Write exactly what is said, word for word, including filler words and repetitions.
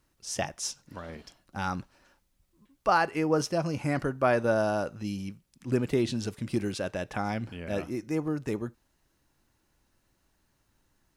sets. Right. Um, but it was definitely hampered by the the limitations of computers at that time. Yeah. Uh, it, they were they were